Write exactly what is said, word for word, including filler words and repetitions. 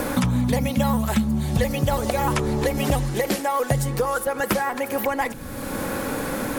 Let me know, uh, let me know, yeah. Let me know, let me know, let you go summertime, nigga, when I